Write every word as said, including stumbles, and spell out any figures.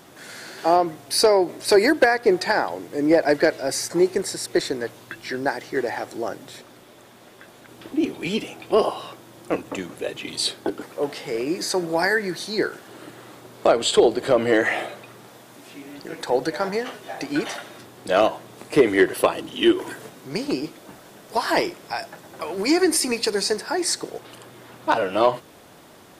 Um, so, so you're back in town, and yet I've got a sneaking suspicion that you're not here to have lunch. What are you eating? Ugh, I don't do veggies. Okay, so why are you here? Well, I was told to come here. You were told to come here? To eat? No, I came here to find you. Me? Why? I, we haven't seen each other since high school. I don't know.